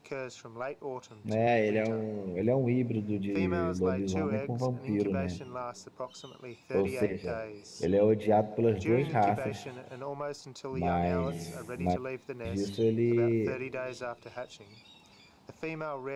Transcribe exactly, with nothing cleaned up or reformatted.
É, ele é um, ele é um híbrido de lobisomem com vampiro, né? Ou seja, ele é odiado pelas duas raças, mas, mas disso ele...